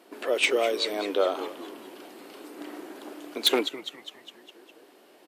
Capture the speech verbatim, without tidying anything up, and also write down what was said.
Pressurize and uh, it's going to